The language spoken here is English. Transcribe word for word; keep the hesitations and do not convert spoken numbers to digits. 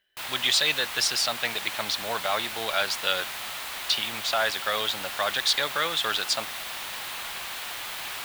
Would you say that this is something that becomes more valuable as the team size grows and the project scale grows, or is it some